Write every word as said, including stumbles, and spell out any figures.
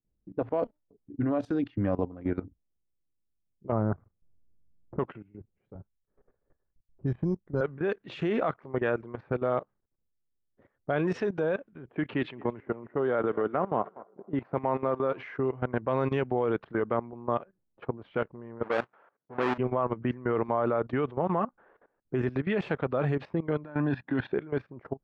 İlk defa üniversitede kimya labına girdim. Aynen. Çok üzücü işte. Kesinlikle. Bir de şey aklıma geldi mesela. Ben lisede, Türkiye için konuşuyorum, çoğu yerde böyle ama ilk zamanlarda şu hani bana niye bu öğretiliyor, ben bununla çalışacak mıyım ya da buna ilgim var mı bilmiyorum hala diyordum ama belirli bir yaşa kadar hepsinin gönderilmesi, gösterilmesinin çok